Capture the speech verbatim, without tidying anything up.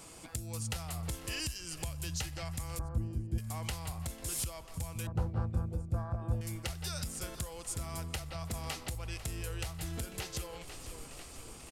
Poster. Ease back the trigger and squeeze the hammer. Me drop on the ground and then me start linger. Yes, the crowd start gather all over the area. Then me jump.